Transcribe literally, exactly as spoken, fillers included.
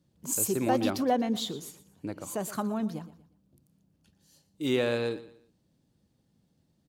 Ça, c'est, c'est pas du tout la même chose. D'accord. Ça sera moins bien. Et euh,